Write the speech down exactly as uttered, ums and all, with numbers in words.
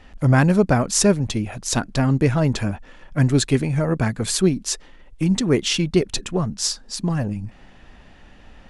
A man of about seventy had sat down behind her and was giving her a bag of sweets, into which she dipped at once, smiling.